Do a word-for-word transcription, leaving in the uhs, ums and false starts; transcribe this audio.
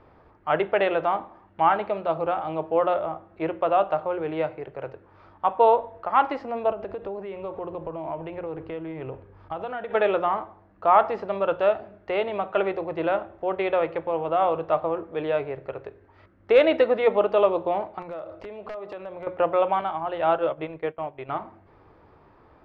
அடிப்படையில் தான் மாணிக்கம் தாகூரை அங்கே போட இருப்பதாக தகவல் வெளியாகி இருக்கிறது. அப்போது கார்த்தி சிதம்பரத்துக்கு தொகுதி எங்கே கொடுக்கப்படும் அப்படிங்கிற ஒரு கேள்வியும் எழும். அதன் அடிப்படையில் தான் கார்த்தி சிதம்பரத்தை தேனி மக்களவை தொகுதியில் போட்டியிட வைக்க போவதாக ஒரு தகவல் வெளியாகி இருக்கிறது. தேனி தொகுதியை பொறுத்தளவுக்கும் அங்கே திமுகவை சேர்ந்த மிக பிரபலமான ஆள் யார் அப்படின்னு கேட்டோம் அப்படின்னா